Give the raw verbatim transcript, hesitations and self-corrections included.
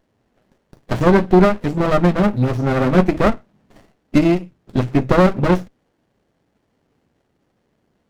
La tercera lectura es una lamena, no es una gramática, y la escritora no es